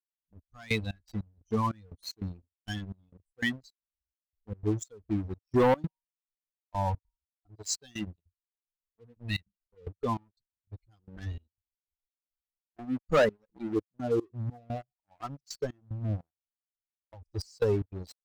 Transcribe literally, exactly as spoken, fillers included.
We pray that in the joy of seeing family and friends, there will also be the joy of understanding what it meant for God to become man. And we pray that we would know more or understand more of the Saviour's